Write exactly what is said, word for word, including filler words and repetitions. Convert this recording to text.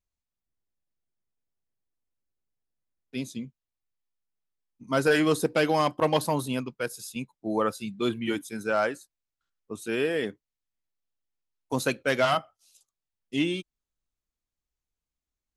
Sim, sim. Mas aí você pega uma promoçãozinha do P S cinco por assim dois mil e oitocentos reais, você consegue pegar e